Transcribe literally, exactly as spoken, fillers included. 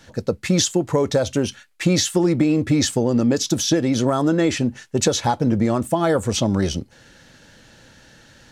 at the peaceful protesters peacefully being peaceful in the midst of cities around the nation that just happen to be on fire for some reason.